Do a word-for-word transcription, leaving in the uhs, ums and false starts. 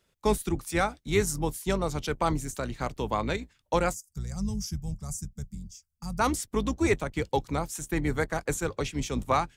Konstrukcja jest wzmocniona zaczepami ze stali hartowanej oraz sklejaną szybą klasy P pięć. Adams produkuje takie okna w systemie W K S L osiemdziesiąt dwa